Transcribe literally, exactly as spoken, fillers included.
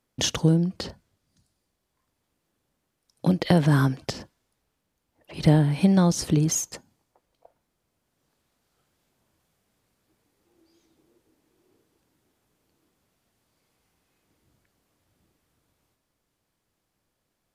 strömt und erwärmt, wieder hinausfließt.